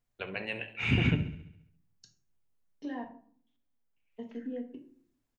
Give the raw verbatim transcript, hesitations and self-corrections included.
La mañana. Claro, este día sí.